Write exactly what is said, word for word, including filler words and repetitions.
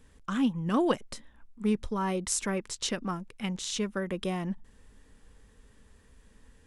"I know it," replied Striped Chipmunk and shivered again.